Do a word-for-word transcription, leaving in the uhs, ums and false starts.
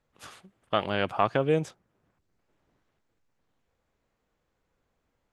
Frank Park erwähnt.